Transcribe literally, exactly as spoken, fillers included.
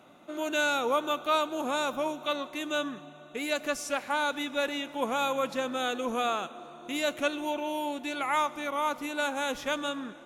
أمنا ومقامها فوق القمم، هي كالسحاب بريقها وجمالها، هي كالورود العاطرات لها شمم.